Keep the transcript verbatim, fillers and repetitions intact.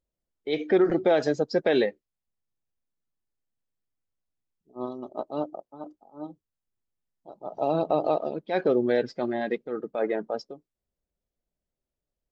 एक करोड़ रुपए आ जाए सबसे पहले। अ, अ, अ, अ, अ, अ, अ, अ, अ, अ, क्या करूंगा यार इसका मैं यार, एक करोड़ रुपए आ गया मेरे पास तो।